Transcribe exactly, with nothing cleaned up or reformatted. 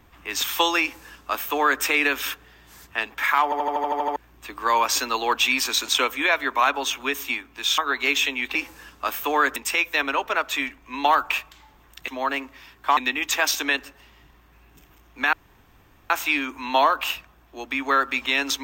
is fully authoritative and powerful to grow us in the Lord Jesus. And so if you have your Bibles with you, this congregation, you can authority and take them and open up to Mark this morning in the New Testament. Matthew, Mark will be where it begins.